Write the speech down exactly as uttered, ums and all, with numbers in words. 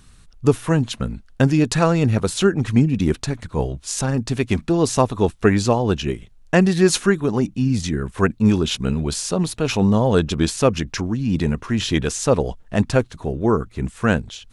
The Frenchman and the Italian have a certain community of technical, scientific, and philosophical phraseology, and it is frequently easier for an Englishman with some special knowledge of his subject to read and appreciate a subtle and technical work in French